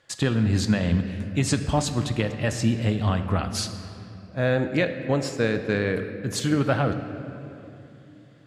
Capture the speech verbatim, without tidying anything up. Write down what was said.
Still in his name, is it possible to get S E A I grants? Um, yeah, once the, the... It's to do with the house.